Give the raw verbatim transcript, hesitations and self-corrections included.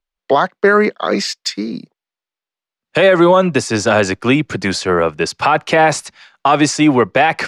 Blackberry iced tea. Hey everyone, this is Isaac Lee, producer of this podcast. Obviously, we're back